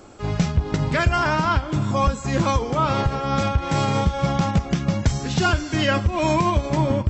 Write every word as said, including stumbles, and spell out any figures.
قران خوسي هوا شان بيخو